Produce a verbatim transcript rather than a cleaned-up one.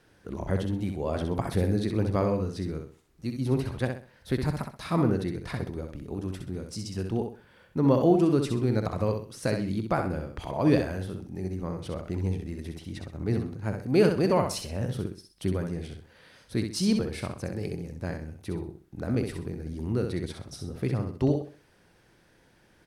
老牌殖民帝国啊，什么霸权的这个乱七八糟的这个一一种挑战，所以他他他们的这个态度要比欧洲球队要积极得多。那么欧洲的球队呢，打到赛季的一半呢，跑老远，说那个地方是吧，冰天雪地的去踢一场，他没什么，他没有没多少钱，所以最关键是，所以基本上在那个年代呢，就南美球队呢赢的这个场次呢非常的多。